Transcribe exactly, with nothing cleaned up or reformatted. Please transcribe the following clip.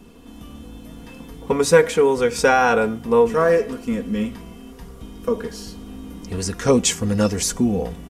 Homosexuals are sad and lonely. Try it looking at me. Focus. He was a coach from another school.